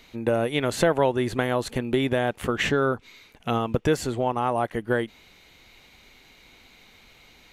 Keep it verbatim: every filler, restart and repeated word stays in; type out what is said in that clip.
And, uh, you know, several of these males can be that for sure, um, but this is one I like a great